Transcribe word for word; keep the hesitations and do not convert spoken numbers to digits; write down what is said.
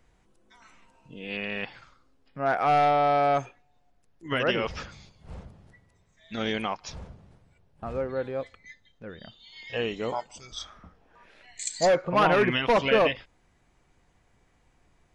Yeah. Right, uh... Ready, ready up. No, you're not. I'll go ready up. There we go. There you go. Options. Alright, come, come on, hurry the fuck up.